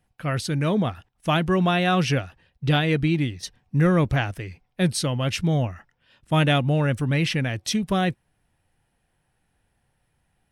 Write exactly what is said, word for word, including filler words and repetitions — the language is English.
carcinoma, fibromyalgia, diabetes, neuropathy, and so much more. Find out more information at two five